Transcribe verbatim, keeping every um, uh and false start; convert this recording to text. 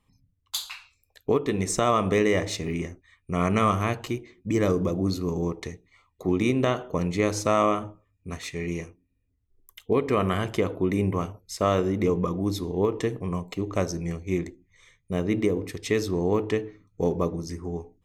Wote ni sawa mbele ya sheria na wanao haki bila ubaguzi wowote, kulinda kwa njia sawa na sheria. Wote wana haki ya kulindwa sawa dhidi ya ubaguzi wowote unaokiuka azimio hili na dhidi ya uchochezi wowote wa ubaguzi huo.